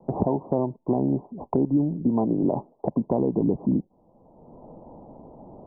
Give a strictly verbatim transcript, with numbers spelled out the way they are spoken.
Hawthorne Plains Stadium di Manila, capitale delle Filippine.